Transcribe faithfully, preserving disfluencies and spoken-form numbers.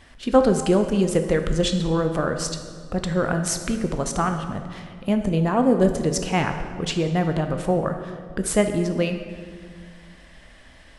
She felt as guilty as if their positions were reversed, but to her unspeakable astonishment, Anthony not only lifted his cap, which he had never done before, but said easily,